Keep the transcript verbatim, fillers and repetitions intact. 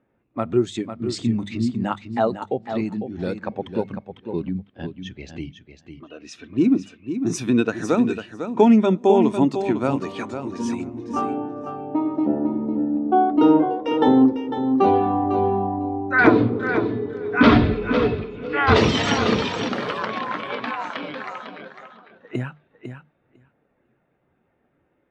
Maar broertje, misschien moet je na elk optreden je luid kapotkloppen op het podium. Een suggestie. Maar dat is vernieuwend, vernieuwend. Mensen vinden dat geweldig. Koning van Polen vond het geweldig. Je had het moeten zien. Ja, ja.